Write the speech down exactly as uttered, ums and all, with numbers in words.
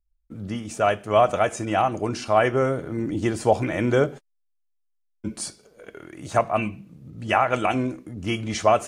die ich seit ja, dreizehn Jahren rund schreibe, jedes Wochenende. Und ich habe am jahrelang gegen die schwarze